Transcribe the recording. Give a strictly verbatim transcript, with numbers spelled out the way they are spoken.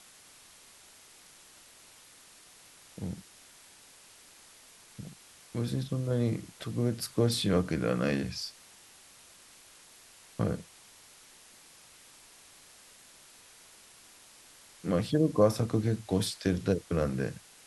別にそんなに特別詳しいわけではないです。はい。まあ、広く浅く結構知ってるタイプなんで、